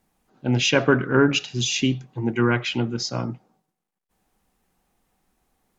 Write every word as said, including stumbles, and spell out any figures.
And the shepherd urged his sheep in the direction of the sun.